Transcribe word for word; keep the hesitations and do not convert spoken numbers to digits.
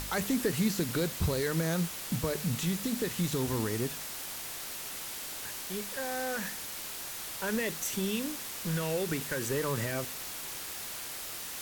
I think that he's a good player, man, but do you think that he's overrated? Uh, on that team, no, because they don't have